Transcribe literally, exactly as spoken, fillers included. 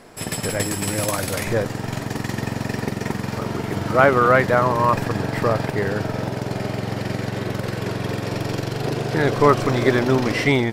that I didn't realize I hit. But we can drive her right down off from the truck here. And of course, when you get a new machine,